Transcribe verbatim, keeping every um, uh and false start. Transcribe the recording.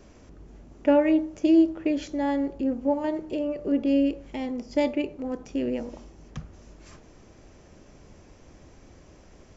Dorothy Krishnan, Yvonne Ng Uhde and Cedric Monteiro.